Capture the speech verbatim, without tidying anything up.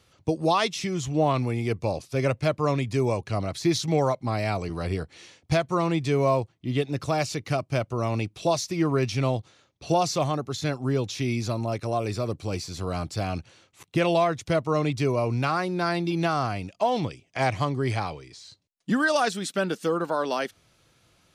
But why choose one when you get both? They got a pepperoni duo coming up. See, this is more up my alley right here. Pepperoni duo, you're getting the classic cup pepperoni, plus the original, plus one hundred percent real cheese, unlike a lot of these other places around town. Get a large pepperoni duo, nine ninety-nine, only at Hungry Howie's. You realize we spend a third of our life